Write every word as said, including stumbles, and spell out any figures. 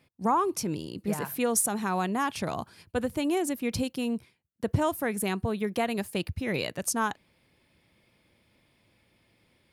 wrong to me because yeah. it feels somehow unnatural. But the thing is, if you're taking the pill, for example, you're getting a fake period. That's not